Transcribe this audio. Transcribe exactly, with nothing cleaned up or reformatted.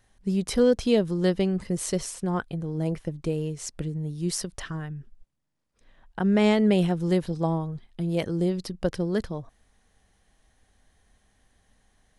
The utility of living consists not in the length of days, but in the use of time. A man may have lived long, and yet lived but a little.